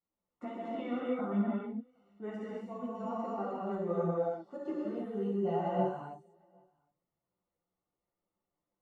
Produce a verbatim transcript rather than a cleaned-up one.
Thank you, Simon. First, before we talk about your work, could you briefly tell us